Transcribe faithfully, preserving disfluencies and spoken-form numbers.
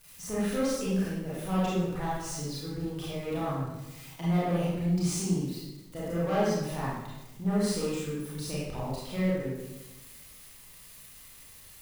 It's their first inkling that fraudulent practices were being carried on, and that they had been deceived, that there was, in fact, no stage route from Saint Paul to Caribou.